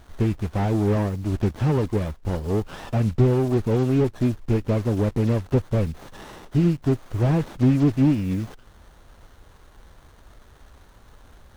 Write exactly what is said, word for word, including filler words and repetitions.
Think if I were armed with a telegraph pole, and Bill with only a toothpick as a weapon of defense, he could thrash me with ease.